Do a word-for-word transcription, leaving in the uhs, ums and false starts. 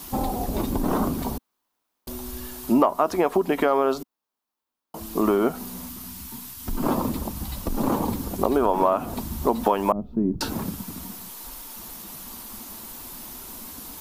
No a igen, futni kell, mert ez lő. Na mi van már? Robbanj már szét.